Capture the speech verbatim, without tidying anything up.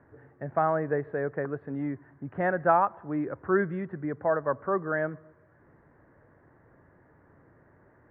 And finally, they say, okay, listen, you, you can adopt. We approve you to be a part of our program.